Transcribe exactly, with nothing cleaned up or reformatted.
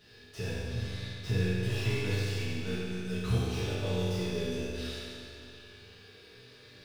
to to, to shape this team, the, the, the coaching ability, the,